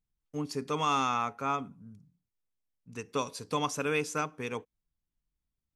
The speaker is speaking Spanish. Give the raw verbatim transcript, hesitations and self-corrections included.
Un- se toma acá de todo, se toma cerveza, pero